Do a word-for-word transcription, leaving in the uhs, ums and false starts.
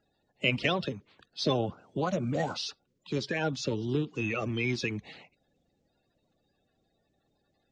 and counting. So what a mess. Just absolutely amazing.